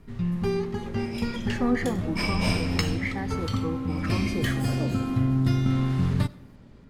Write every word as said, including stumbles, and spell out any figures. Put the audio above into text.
双扇狐窗为沙蟹科狐窗蟹属的动物。